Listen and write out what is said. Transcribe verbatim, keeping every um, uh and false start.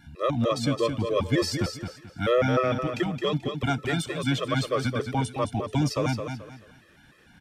Não, assim, do Boa Vista, é, porque o banco pretende que não deixa mais fazer depósito para a poupança, né?